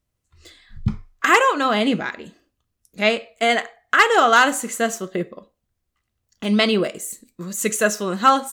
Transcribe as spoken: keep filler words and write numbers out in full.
I don't know anybody, okay? And I know a lot of successful people in many ways. Successful in health,